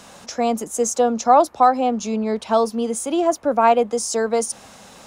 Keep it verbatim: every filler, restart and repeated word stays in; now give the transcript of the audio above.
Transit system, Charles Parham Junior tells me the city has provided this service